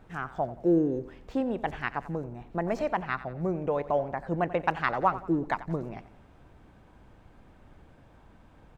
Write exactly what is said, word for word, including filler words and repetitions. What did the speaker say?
ปัญหาของกูที่มีปัญหากับมึงไงมันไม่ใช่ปัญหาของมึงโดยตรงแต่คือมันเป็นปัญหาระหว่างกูกับมึงไง